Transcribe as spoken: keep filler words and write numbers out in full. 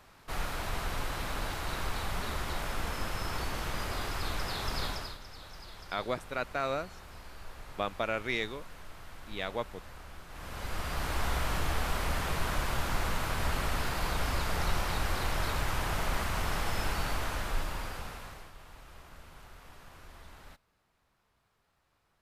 Aguas tratadas van para riego y agua potable.